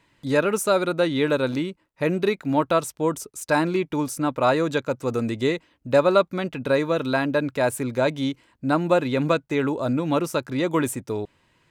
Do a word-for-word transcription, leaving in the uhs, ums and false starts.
ಎರಡು ಸಾವಿರದ ಏಳರಲ್ಲಿ, Hendrick Motorsports Stanley ಟೂಲ್ಸ್ನ ಪ್ರಾಯೋಜಕತ್ವದೊಂದಿಗೆ development driver London ಕ್ಯಾಸಿಲ್ಗಾಗಿ number ಎಂಬತ್ತೇಳು ಅನ್ನು ಮರುಸಕ್ರಿಯಗೊಳಿಸಿತು.